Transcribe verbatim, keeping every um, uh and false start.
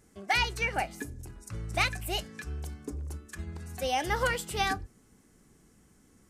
and ride your horse. That's it. Stay on the horse trail.